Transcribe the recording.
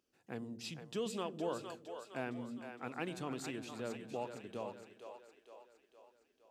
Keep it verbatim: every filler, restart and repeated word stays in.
Um, she does not work, um, and any time I see her, she's out walking the dog.